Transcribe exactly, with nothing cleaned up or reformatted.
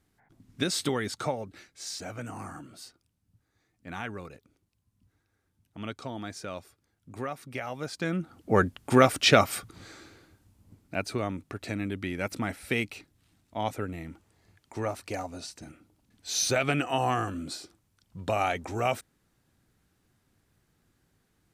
This story is called Seven Arms, and I wrote it. I'm going to call myself Gruff Galveston or Gruff Chuff. That's who I'm pretending to be. That's my fake author name, Gruff Galveston. Seven Arms by Gruff